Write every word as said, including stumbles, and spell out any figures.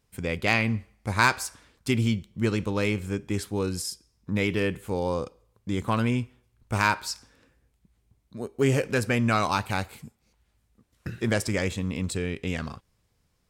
for their gain, perhaps. Did he really believe that this was needed for the economy? Perhaps. We, there's been no I C A C investigation into E M R.